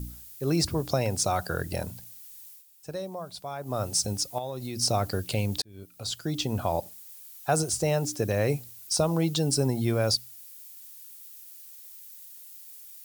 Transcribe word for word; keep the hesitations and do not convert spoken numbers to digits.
At least we're playing soccer again. Today marks five months since all youth soccer came to a screeching halt. As it stands today, some regions in the U S